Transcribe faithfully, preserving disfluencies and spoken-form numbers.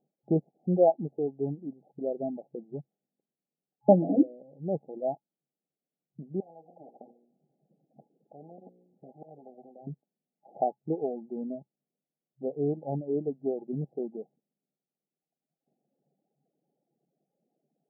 geçmişinde yapmış olduğum ilişkilerden bahsedeceğim. Tamam. Ee, mesela bir anladın mı? Onun diğerlerinden farklı olduğunu ve öyle, onu öyle gördüğünü söylüyor.